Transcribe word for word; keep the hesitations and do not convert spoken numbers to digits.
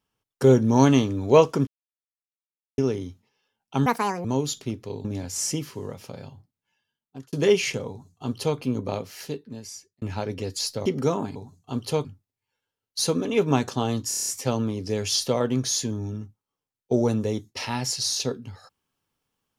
Good morning. Welcome to Daily. I'm Raphael. Most people call me a Sifu Raphael. On today's show, I'm talking about fitness and how to get started. Keep going. I'm talking. So many of my clients tell me they're starting soon or when they pass a certain hurdle.